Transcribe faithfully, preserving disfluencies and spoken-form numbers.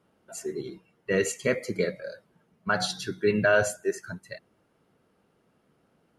city, they escape together, much to Glinda's discontent.